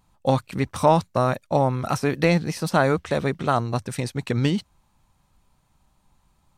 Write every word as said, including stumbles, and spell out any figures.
Och vi pratar om, alltså det är liksom så här, jag upplever ibland att det finns mycket myt